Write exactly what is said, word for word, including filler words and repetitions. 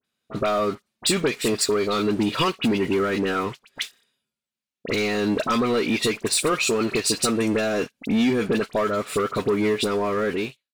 about two big things going on in the Hunt community right now. And I'm going to let you take this first one, because it's something that you have been a part of for a couple of years now already.